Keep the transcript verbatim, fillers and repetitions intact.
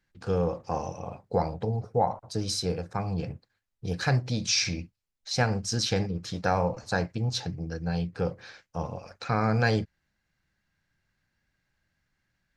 一个呃广东话这一些方言，也看地区。像之前你提到在槟城的那一个，呃，他那一